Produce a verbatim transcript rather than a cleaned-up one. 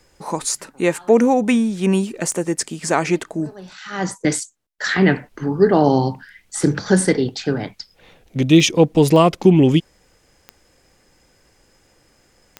Chost je v podhoubí jiných estetických zážitků. Když o pozlátku mluví,